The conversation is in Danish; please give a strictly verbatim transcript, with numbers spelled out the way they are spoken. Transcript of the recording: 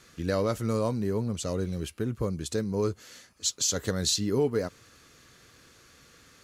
De laver i hvert fald noget om i ungdomsafdelingen, og vil spille på en bestemt måde. Så kan man sige, O B